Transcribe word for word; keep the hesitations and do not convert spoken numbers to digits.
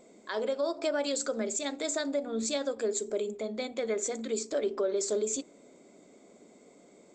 Agregó que varios comerciantes han denunciado que el superintendente del centro histórico les solicita